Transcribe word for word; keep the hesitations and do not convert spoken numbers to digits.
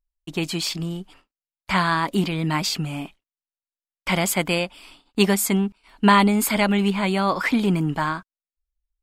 우리에게 주시니 다 이를 마시매 가라사대 이것은 많은 사람을 위하여 흘리는 바